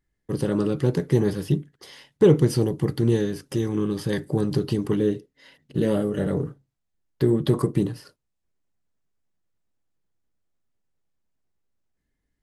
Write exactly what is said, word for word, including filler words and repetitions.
importará más la plata, que no es así. Pero pues son oportunidades que uno no sabe cuánto tiempo le, le va a durar a uno. ¿Tú, tú qué opinas?